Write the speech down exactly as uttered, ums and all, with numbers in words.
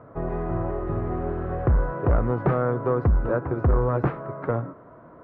Я не знаю досі, де ти взялась така.